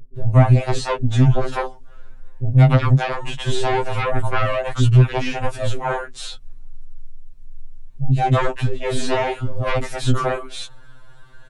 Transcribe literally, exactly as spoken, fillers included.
When he has said too little, am I condemned to say that I require an explanation of his words? You don't, you say, like this cruise.